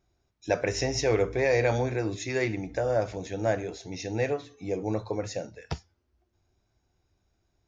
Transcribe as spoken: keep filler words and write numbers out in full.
La presencia europea era muy reducida y limitada a funcionarios, misioneros y algunos comerciantes.